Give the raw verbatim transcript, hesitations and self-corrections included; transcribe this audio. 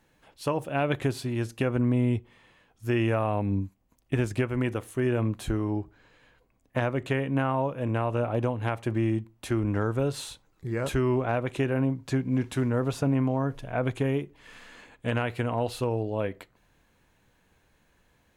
Self-advocacy has given me the, um, it has given me the freedom to advocate now, and now that I don't have to be too nervous yep. to advocate any too too nervous anymore to advocate, and I can also like